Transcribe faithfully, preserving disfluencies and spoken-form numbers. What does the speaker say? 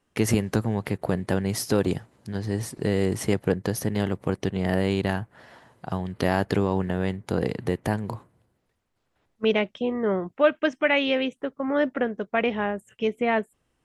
que siento como que cuenta una historia. No sé s- eh, si de pronto has tenido la oportunidad de ir a, a un teatro o a un evento de, de tango. Mira que no. Por, pues por ahí he visto como de pronto parejas que se hacen